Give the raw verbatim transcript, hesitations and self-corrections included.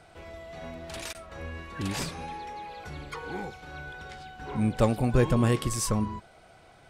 Isso. Então completamos a requisição